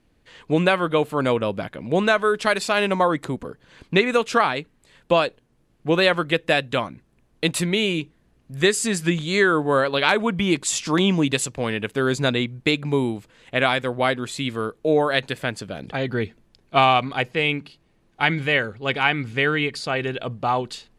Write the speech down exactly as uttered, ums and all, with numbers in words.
We'll never go for an Odell Beckham. We'll never try to sign an Amari Cooper. Maybe they'll try, but will they ever get that done? And to me, this is the year where, like, I would be extremely disappointed if there is not a big move at either wide receiver or at defensive end. I agree. Um, I think I'm there. Like, I'm very excited about